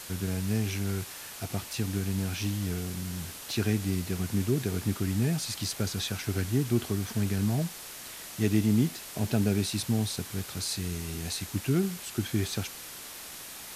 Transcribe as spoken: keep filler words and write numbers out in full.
de la neige à partir de l'énergie euh, tirée des, des retenues d'eau, des retenues collinaires. C'est ce qui se passe à Serre-Chevalier, d'autres le font également. Il y a des limites. En termes d'investissement, ça peut être assez, assez coûteux. Ce que fait Serre